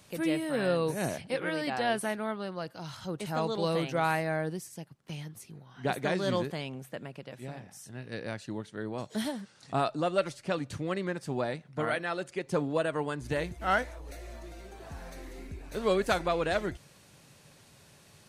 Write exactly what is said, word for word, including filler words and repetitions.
a For difference. You. Yeah. It, it really, really does. does. I normally am like, oh, hotel blow things. dryer. This is like a fancy one. It's Guys the little things that make a difference. Yeah, and it, it actually works very well. uh, Love Letters to Kelly, twenty minutes away. But right. right now, let's get to Whatever Wednesday. All right. This is where we talk about whatever.